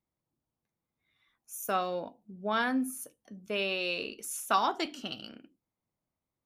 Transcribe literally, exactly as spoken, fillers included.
So once they saw the king,